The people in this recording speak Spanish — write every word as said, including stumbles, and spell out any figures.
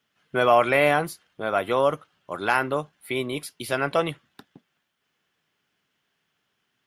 Nueva Orleans, Nueva York, Orlando, Phoenix y San Antonio.